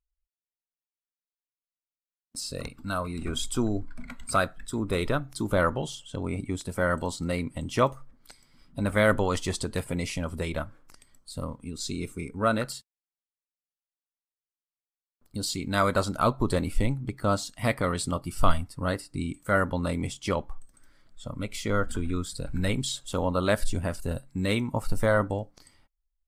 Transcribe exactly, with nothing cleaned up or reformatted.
Let's say now you use two type two data, two variables. So we use the variables name and job, and the variable is just a definition of data. So you'll see if we run it, you'll see now it doesn't output anything because hacker is not defined, right? The variable name is job. So make sure to use the names. So on the left you have the name of the variable,